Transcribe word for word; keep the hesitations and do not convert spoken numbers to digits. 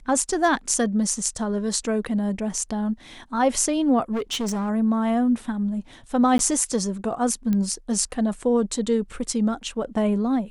"As to that," said Missus Tulliver, stroking her dress down, "I've seen what riches are in my own family, for my sisters have got husbands as can afford to do pretty much what they like.